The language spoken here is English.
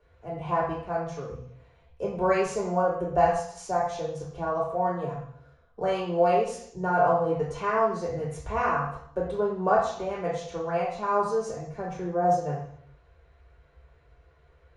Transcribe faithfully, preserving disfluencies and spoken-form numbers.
and happy country, embracing one of the best sections of California, laying waste not only the towns in its path, but doing much damage to ranch houses and country residents.